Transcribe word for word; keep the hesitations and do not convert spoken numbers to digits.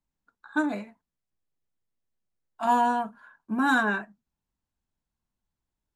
はい。ああ、まあ、